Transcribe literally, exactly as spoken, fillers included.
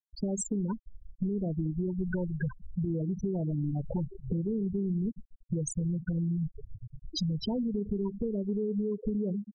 kyasima n'eraba ebyobugagga bye yali terabangako era endiini yasomekamu. Kino kyagireetera okwerabira ebyokulya